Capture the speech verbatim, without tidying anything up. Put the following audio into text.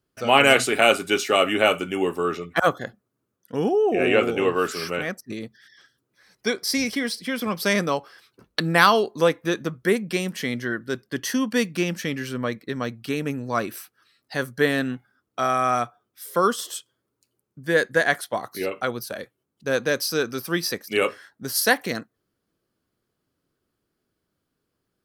Mine actually has a disc drive. You have the newer version. Okay. Ooh. Yeah, you have the newer version of me. Fancy. The, see, here's here's what I'm saying though. Now, like the, the big game changer, the, the two big game changers in my in my gaming life have been uh first the the Xbox. Yep. I would say that that's the the three sixty. Yep. The second